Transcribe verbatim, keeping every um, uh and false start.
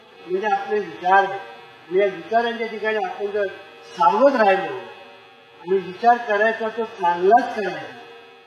म्हणजे आपले विचार आणि या विचारांच्या ठिकाणी आपण जर सावध राहिलो आणि विचार करायचा तो चांगलाच करायचा